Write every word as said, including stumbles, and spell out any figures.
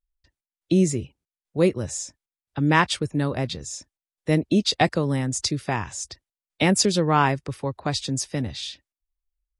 Easy, weightless, a match with no edges. Then each echo lands too fast. Answers arrive before questions finish.